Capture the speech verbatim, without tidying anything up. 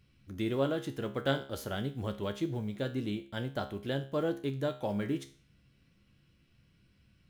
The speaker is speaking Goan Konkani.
ग्दिरवाला चित्रपटांत असरानीक म्हत्वाची भुमिका दिली आनी तातूंतल्यान परत एकदा कॉमेडी